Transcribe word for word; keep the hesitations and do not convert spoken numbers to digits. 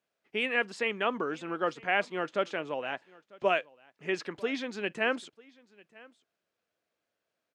He didn't have the same numbers in regards to passing yards, touchdowns, all that, but his completions and attempts